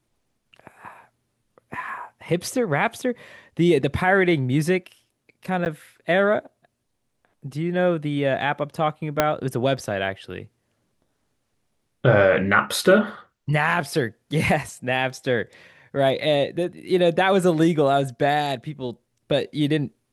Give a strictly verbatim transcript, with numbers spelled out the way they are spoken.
hipster, rapster, the the pirating music kind of era. Do you know the uh, app I'm talking about? It's a website actually. Uh, Napster. Napster. Yes, Napster. Right. Uh, that, you know, that was illegal. That was bad. People, but you didn't.